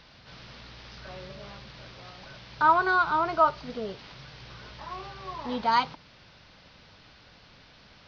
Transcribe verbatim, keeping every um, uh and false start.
I wanna, I wanna go up to the gate. You died?